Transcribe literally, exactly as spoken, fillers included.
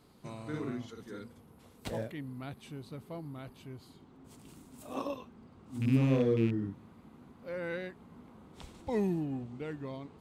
Uh, Buildings again. Fucking yeah. matches. I found matches. Oh no! Hey, boom! They're gone.